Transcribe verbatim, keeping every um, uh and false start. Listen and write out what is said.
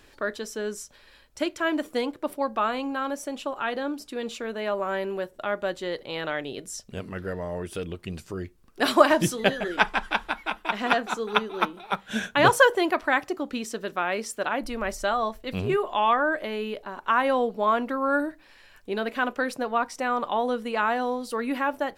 purchases. Take time to think before buying non-essential items to ensure they align with our budget and our needs. Yep, my grandma always said looking's free. Oh, absolutely. Absolutely. I also think a practical piece of advice that I do myself, if mm-hmm. you are a uh, aisle wanderer, you know, the kind of person that walks down all of the aisles, or you have that